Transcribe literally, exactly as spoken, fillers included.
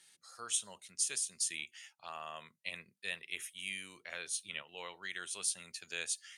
personal consistency. Um, and and if you, as you know, loyal readers listening to this,